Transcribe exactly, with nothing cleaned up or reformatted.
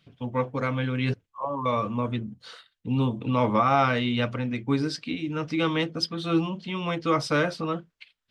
Vou procurar melhorias novas, novi- ino- inovar e aprender coisas que antigamente as pessoas não tinham muito acesso, né?